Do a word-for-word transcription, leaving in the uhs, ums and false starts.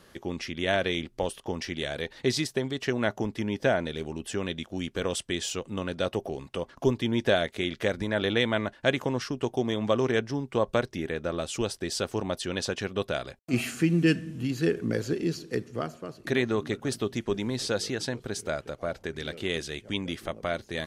conciliare il post-conciliare. Esiste invece una continuità nell'evoluzione di cui però spesso non è dato conto, continuità che il cardinale Lehmann ha riconosciuto come un valore aggiunto a partire dalla sua stessa formazione sacerdotale. Credo che questo tipo di messa sia sempre stata parte della Chiesa e quindi fa parte